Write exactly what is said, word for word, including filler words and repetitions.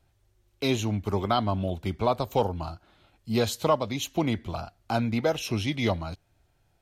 És un programa multiplataforma i es troba disponible en diversos idiomes.